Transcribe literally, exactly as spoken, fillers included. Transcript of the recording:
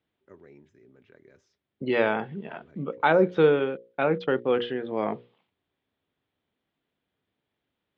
arrange the image, I guess. Yeah, yeah. But I like to I like to write poetry as well.